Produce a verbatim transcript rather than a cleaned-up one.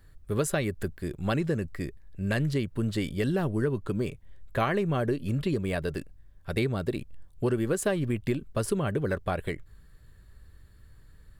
விவசாயத்துக்கு மனிதனுக்கு நஞ்சை புஞ்சை எல்லா உழவுக்குமே காளை மாடு இன்றியமையாதது. அதே மாதிரி ஒரு விவசாயி வீட்டில் பசுமாடு வளர்ப்பார்கள்.